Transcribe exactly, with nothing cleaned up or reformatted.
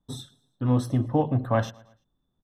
the most important question